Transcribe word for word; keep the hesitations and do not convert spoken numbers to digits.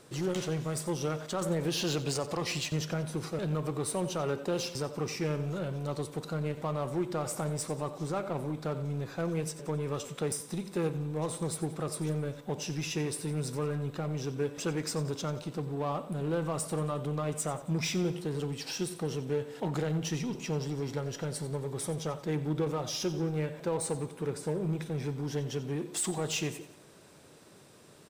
Mówiłem, szanowni państwo, że czas najwyższy, żeby zaprosić mieszkańców Nowego Sącza, ale też zaprosiłem na to spotkanie pana wójta Stanisława Kuzaka, wójta gminy Chełmiec, ponieważ tutaj stricte mocno współpracujemy. Oczywiście jesteśmy zwolennikami, żeby przebieg Sądeczanki to była lewa strona Dunajca. Musimy tutaj zrobić wszystko, żeby ograniczyć uciążliwość dla mieszkańców Nowego Sącza tej budowy, a szczególnie te osoby, które chcą uniknąć wyburzeń, żeby wsłuchać się w